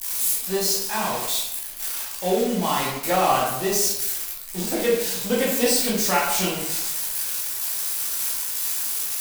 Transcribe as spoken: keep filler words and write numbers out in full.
this out. Oh my God, this, look at, look at this contraption.